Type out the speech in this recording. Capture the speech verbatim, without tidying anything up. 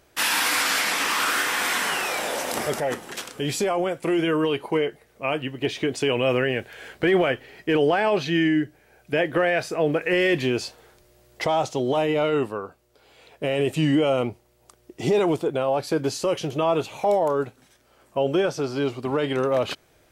Okay, you see I went through there really quick. I you guess you couldn't see on the other end. But anyway, it allows you, that grass on the edges tries to lay over. And if you um, hit it with it now, like I said, this suction's not as hard on this as it is with the regular uh,